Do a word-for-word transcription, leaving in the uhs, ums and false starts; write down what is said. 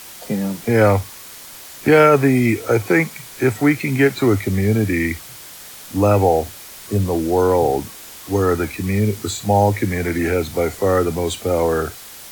can. Yeah. Yeah, the I think if we can get to a community level in the world where the community, the small community has by far the most power